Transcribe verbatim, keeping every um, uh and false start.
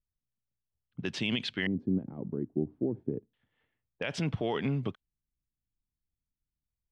the team experiencing the outbreak will forfeit. That's important because